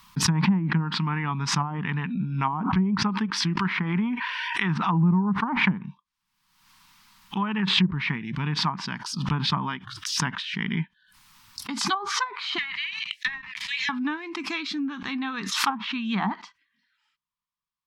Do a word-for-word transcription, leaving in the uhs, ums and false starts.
saying, hey, you can earn some money on the side, and it not being something super shady is a little refreshing. Well, and it's super shady, but it's not sex, but it's not like sex shady. It's not sex shady, and we have no indication that they know it's fashy yet.